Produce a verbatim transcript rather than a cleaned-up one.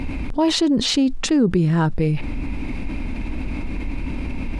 Why shouldn't she too be happy?